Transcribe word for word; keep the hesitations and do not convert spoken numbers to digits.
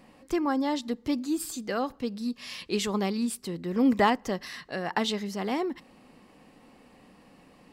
Témoignage de Peggy Sidor. Peggy est journaliste de longue date euh, à Jérusalem.